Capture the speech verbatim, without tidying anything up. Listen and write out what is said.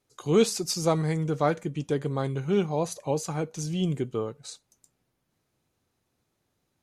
größte zusammenhängende Waldgebiet der Gemeinde Hüllhorst außerhalb des Wiehengebirges.